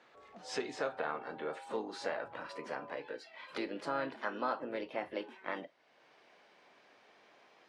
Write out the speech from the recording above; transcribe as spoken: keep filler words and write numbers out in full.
Sit yourself down and do a full set of past exam papers. Do them timed and mark them really carefully, and